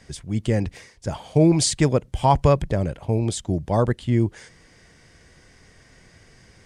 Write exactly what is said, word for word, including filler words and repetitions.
this weekend. It's a home skillet pop-up down at Home School Barbecue.